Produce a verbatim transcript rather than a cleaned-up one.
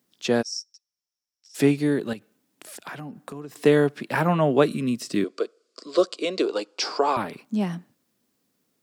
just figure, like, I don't go to therapy. I don't know what you need to do, but look into it. Like, try. Yeah.